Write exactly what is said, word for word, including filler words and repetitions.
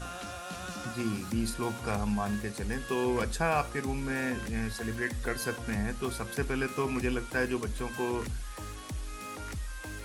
जी, बीस लोग का हम मान के चलें तो अच्छा आपके रूम में सेलिब्रेट कर सकते हैं। तो सबसे पहले तो मुझे लगता है जो बच्चों को